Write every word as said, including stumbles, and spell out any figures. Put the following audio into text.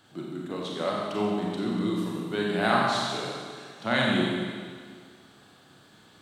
But because God told me to move from a big house to a tiny